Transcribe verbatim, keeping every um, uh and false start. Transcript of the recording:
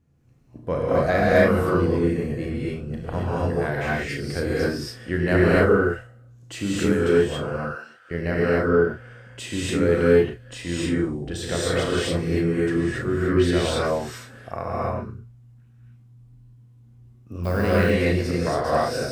But I am firmly believing in being in humble action, because you're never ever too good to learn. You're never ever too good to discover something new, to improve yourself. Um, learning is a process.